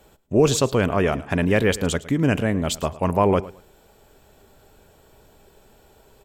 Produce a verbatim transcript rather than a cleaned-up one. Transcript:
Vuosisatojen ajan hänen järjestönsä kymmenen rengasta on valloittanut